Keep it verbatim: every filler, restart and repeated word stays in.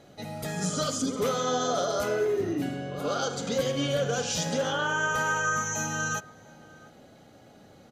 Засыпай под пение дождя.